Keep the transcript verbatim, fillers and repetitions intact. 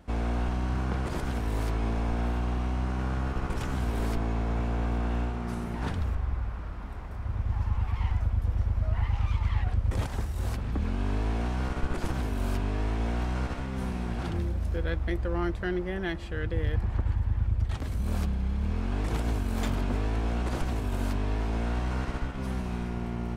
Did I make the wrong turn again? I sure did.